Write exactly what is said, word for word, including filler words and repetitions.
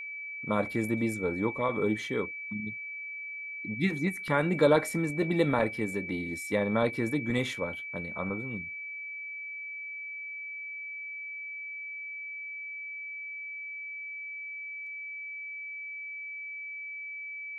Merkezde biz varız. Yok abi, öyle bir şey yok. Biz, biz kendi galaksimizde bile merkezde değiliz. Yani merkezde güneş var. Hani anladın mı?